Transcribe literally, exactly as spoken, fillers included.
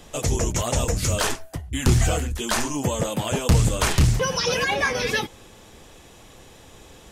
అకూరు బారా హుషారు ఈడుంటే ఊరు వాడ మాయా బజారు